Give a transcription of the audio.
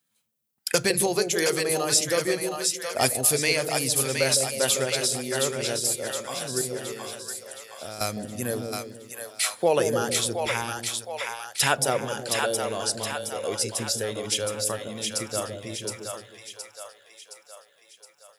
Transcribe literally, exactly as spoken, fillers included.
A pinfall victory over me in I C W. I, for me, I think he's one of the best best wrestlers in Europe. That's, that's unreal. Um, you know, um, quality matches with packed, tapped out Matt Cardona last month at the O T T Stadium show in front of two thousand people.